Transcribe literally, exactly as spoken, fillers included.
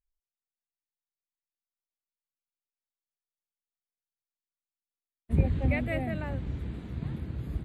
Quédate de ese lado.